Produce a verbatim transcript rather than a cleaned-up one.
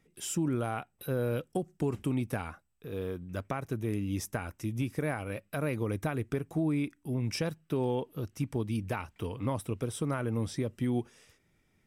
sulla eh, opportunità eh, da parte degli stati di creare regole tali per cui un certo eh, tipo di dato nostro personale non sia più